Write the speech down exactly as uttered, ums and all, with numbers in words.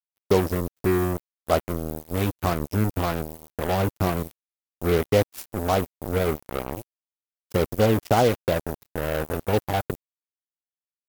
goes into, like in May time, June time, July time, where it gets light very early. So it's very shy of seven. Uh, they both happen